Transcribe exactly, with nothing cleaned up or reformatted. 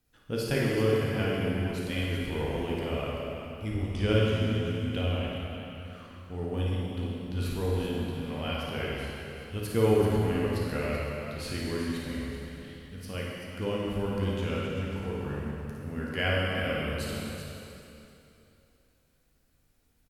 Let's take a look at how you will stand before a holy God. He will judge you when you die, or when he will this roll in in the last days. Let's go over the commandments of God to see where you stand. It's like going before a good judge in a courtroom, and we're gathering evidence to